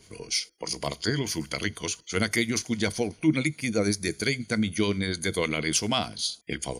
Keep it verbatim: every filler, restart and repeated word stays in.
Los, por su parte, los ultrarricos son aquellos cuya fortuna líquida es de treinta millones de dólares o más. El favorito